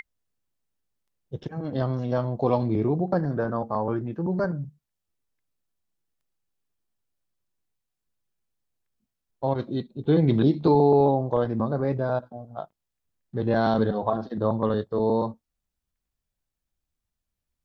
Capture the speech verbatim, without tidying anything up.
Itu yang yang yang Kolong Biru bukan, yang Danau Kaolin itu bukan. Oh, it- it- itu yang di Belitung. Kalau yang di Bangka beda. Beda beda lokasi dong kalau itu.